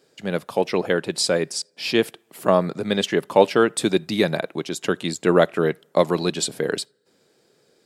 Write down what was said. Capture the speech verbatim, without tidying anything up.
of cultural heritage sites shift from the Ministry of Culture to the Diyanet, which is Turkey's Directorate of Religious Affairs.